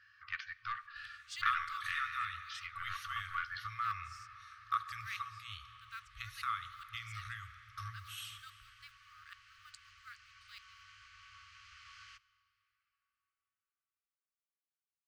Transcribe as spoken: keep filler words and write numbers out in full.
director. Angeanai Gwyffwyr wedi fy mam ac yn llogi pethau unrhyw drws.